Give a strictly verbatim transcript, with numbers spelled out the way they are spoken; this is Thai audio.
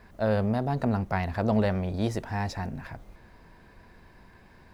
เออแม่บ้านกำลังไปนะครับโรงแรมมียี่สิบห้าชั้นนะครับ